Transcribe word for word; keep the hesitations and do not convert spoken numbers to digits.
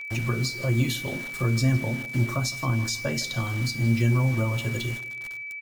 algebras are useful, for example, in classifying spacetimes in general relativity.